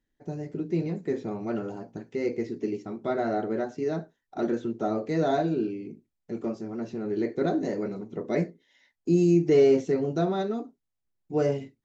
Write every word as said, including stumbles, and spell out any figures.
actas de escrutinio, que son, bueno, las actas que, que se utilizan para dar veracidad al resultado que da el, el Consejo Nacional Electoral de, bueno, nuestro país. Y de segunda mano, pues